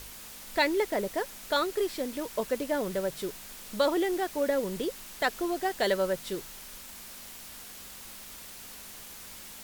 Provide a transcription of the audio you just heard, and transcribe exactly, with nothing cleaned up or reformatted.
కండ్ల కలక కాంక్రీషన్లు ఒకటిగా ఉండవచ్చు, బహుళంగా కూడా ఉండి తక్కువగా కలవవచ్చు.